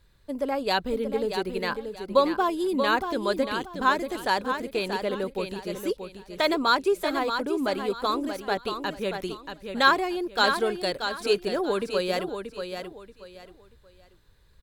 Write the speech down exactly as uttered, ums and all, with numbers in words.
వందల యాభై రెండులో జరిగిన బొంబాయి నార్త్ మొదటి భారత సార్వత్రిక ఎన్నికలలో పోటీ చేసి, తన మాజీ సహాయకుడు మరియు కాంగ్రెస్ పార్టీ అభ్యర్థి నారాయణ్ కాజ్రోల్కర్ చేతిలో ఓడిపోయారు.